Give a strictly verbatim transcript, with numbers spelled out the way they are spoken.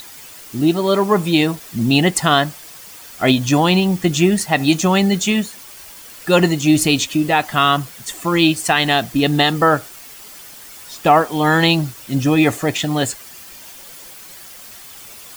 Leave a little review. It'd mean a ton. Are you joining the Juice? Have you joined the Juice? Go to the juice H Q dot com. It's free. Sign up. Be a member. Start learning. Enjoy your frictionless